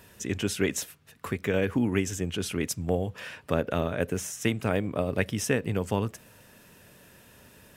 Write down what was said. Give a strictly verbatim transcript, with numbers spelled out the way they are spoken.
interest rates quicker, who raises interest rates more. But uh, at the same time, uh, like you said, you know, volatility